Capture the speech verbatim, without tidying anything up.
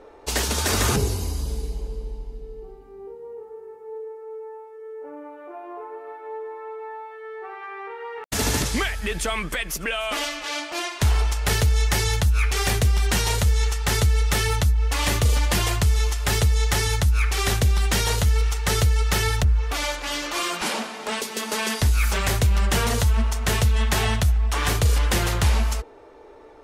Make the trumpets blow.